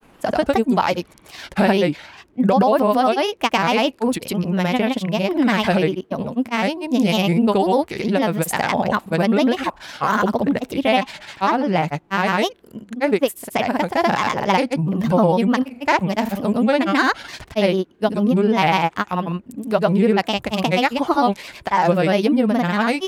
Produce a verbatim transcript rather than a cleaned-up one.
sở thích như vậy thì đối với cái câu chuyện mà generation gap này thì những cái nhà nghiên cứu chỉ là về xã hội học và lý học họ cũng đã chỉ ra đó là cái cái việc xảy ra thế là là cái chuyện bình thường, nhưng mà cái cách người ta phản ứng với nó thì gần như là um, gần như là càng càng gắt hơn, tại vì giống như mình nói